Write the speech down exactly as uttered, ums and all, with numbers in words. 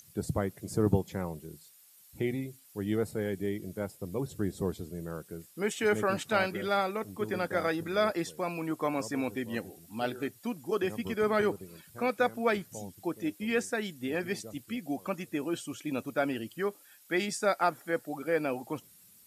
despite considerable challenges. Haiti, where U S A I D invests the most resources in the Americas. Monsieur Feinstein dit là, l'autre côté dans Caraïbes là, espoir moun yo commence monter bien haut, malgré tout gros défis qui devant yo. Quant à pour Haïti, côté U S A I D investi pi gros quantité ressources li dans toute Amérique yo, pays ça a fait progrès dans reconstruction